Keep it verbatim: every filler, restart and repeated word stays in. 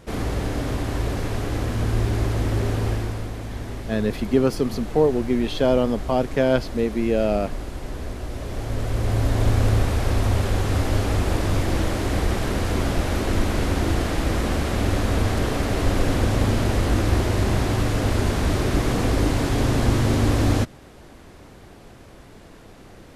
And if you give us some support, we'll give you a shout out on the podcast. Maybe uh,